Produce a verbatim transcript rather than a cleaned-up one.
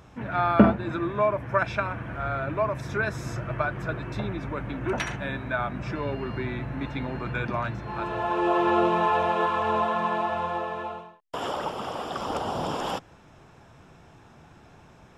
Uh, there's a lot of pressure, uh, a lot of stress, but uh, the team is working good, and I'm sure we'll be meeting all the deadlines as well.